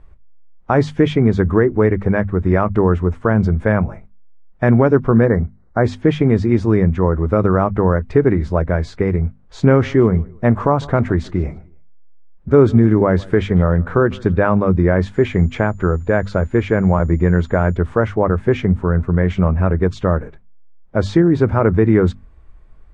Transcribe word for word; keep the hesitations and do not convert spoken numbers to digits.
Ice fishing is a great way to connect with the outdoors with friends and family. And weather permitting, ice fishing is easily enjoyed with other outdoor activities like ice skating, snowshoeing, and cross-country skiing. Those new to ice fishing are encouraged to download the ice fishing chapter of Dex iFish N Y Beginner's Guide to Freshwater Fishing for information on how to get started. A series of how-to videos